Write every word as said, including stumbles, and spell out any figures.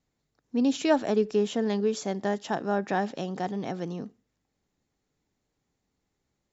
Ministry of Education Language Centre Chartwell Drive and Garden Avenue